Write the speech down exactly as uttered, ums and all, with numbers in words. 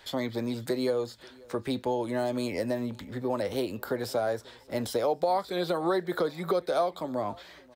streams and these videos for people, you know what I mean? And then people want to hate and criticize and say, oh, boxing isn't rigged because you got the outcome wrong.